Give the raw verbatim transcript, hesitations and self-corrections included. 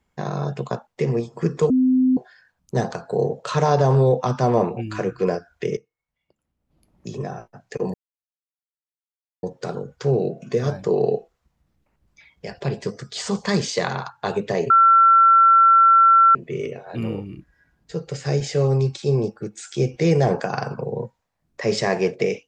あーとかっても行くと、なんかこう、体も頭も軽うん。くなっていいなって思ったのと、で、あはい。と、やっぱりちょっと基礎代謝上げたいんで、あの、うん。ちょっと最初に筋肉つけて、なんかあの、代謝上げて、